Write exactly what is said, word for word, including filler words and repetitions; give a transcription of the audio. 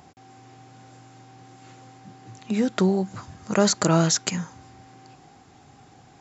ютуб раскраски